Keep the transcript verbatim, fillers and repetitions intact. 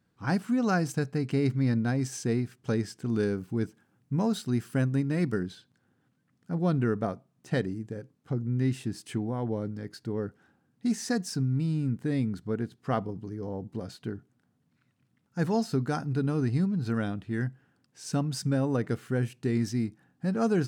I've realized that they gave me a nice, safe place to live with mostly friendly neighbors. I wonder about Teddy, that pugnacious chihuahua next door. He said some mean things, but it's probably all bluster. I've also gotten to know the humans around here. Some smell like a fresh daisy, and others